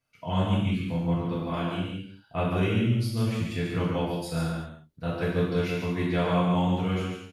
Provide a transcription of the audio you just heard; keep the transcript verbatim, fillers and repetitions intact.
Oni ich pomordowali, a wy im wznosicie grobowce. Dlatego też powiedziała mądrość